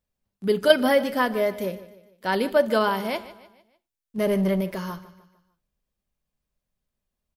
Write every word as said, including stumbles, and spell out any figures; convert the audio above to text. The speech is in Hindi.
बिल्कुल भय दिखा गए थे, कालीपद गवाह है, नरेंद्र ने कहा।